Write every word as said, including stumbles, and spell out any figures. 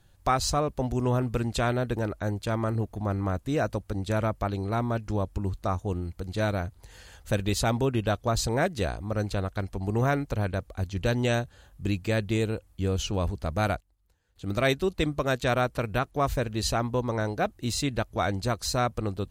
pasal pembunuhan berencana dengan ancaman hukuman mati atau penjara paling lama dua puluh tahun penjara. Verdi Sambo didakwa sengaja merencanakan pembunuhan terhadap ajudannya Brigadir Yosua Huta Barat. Sementara itu, tim pengacara terdakwa Verdi Sambo menganggap isi dakwaan jaksa penuntut